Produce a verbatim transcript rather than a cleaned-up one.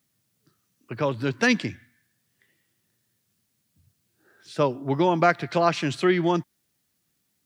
because they're thinking. So we're going back to Colossians three, one